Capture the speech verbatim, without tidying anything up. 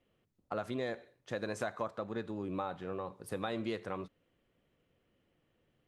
Alla fine, cioè, te ne sei accorta pure tu, immagino, no? Se vai in Vietnam,